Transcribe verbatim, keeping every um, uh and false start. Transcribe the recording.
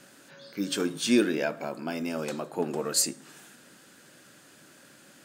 kilichojiri hapa maeneo ya Makongorosi.